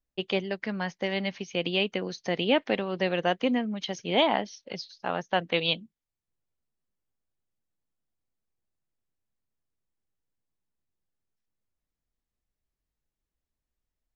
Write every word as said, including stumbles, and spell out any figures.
y qué es lo que más te beneficiaría y te gustaría, pero de verdad tienes muchas ideas. Eso está bastante bien.